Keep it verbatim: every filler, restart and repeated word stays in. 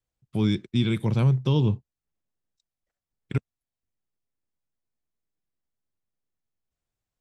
Pudi- y recordaban todo. Creo-